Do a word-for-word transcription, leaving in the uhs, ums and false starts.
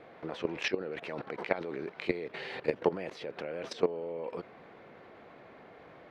una soluzione, perché è un peccato che, che eh, Pomezia attraverso